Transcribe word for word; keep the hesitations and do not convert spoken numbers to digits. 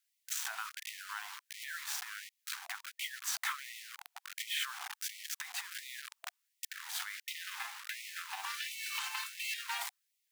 setup is running very soon. So we have appearances coming in pretty shortly. Stay tuned.